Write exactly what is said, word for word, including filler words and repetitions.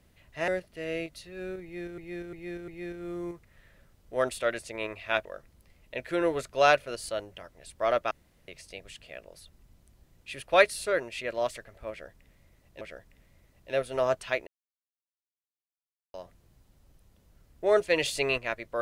Happy birthday to you, you, you, you. Warren started singing Happy Hour, and Kuna was glad for the sudden darkness brought about by the extinguished candles. She was quite certain she had lost her composure, and there was an odd tightness. Warren finished singing Happy Birthday.